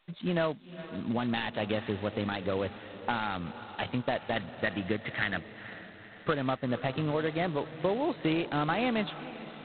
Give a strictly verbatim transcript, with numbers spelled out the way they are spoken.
you know, one match, I guess, is what they might go with. Um, I think that, that, that'd be good to kind of put him up in the pecking order again, but, but we'll see. Um, I am interested.